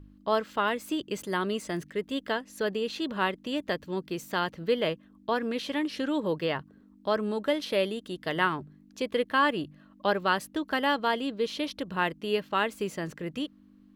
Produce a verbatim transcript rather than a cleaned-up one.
और फ़ारसी इस्लामी संस्कृति का स्वदेशी भारतीय तत्वों के साथ विलय और मिश्रण शुरू हो गया और मुगल शैली की कलाओं, चित्रकारी और वास्तुकला वाली विशिष्ट भारतीय फ़ारसी संस्कृति